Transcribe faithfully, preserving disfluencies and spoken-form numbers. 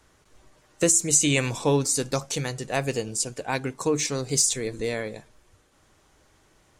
This museum holds the documented evidence of the agricultural history of the area.